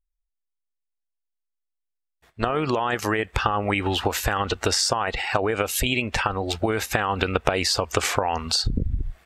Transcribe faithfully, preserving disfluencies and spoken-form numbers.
No live red palm weevils were found at this site, however feeding tunnels were found in the base of the fronds.